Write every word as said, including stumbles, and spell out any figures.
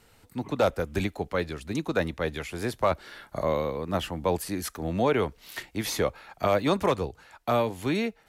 Ну, куда ты далеко пойдешь? Да никуда не пойдешь. Здесь по э, нашему Балтийскому морю, и все. Э, и он продал. А вы